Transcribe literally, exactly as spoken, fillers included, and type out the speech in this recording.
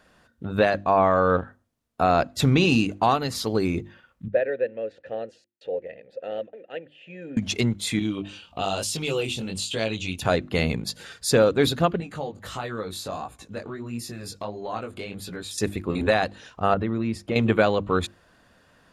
that are, uh, to me, honestly, better than most console games. Um, I'm, I'm huge into uh, simulation and strategy type games. So there's a company called Kairosoft that releases a lot of games that are specifically that. Uh, they release game developers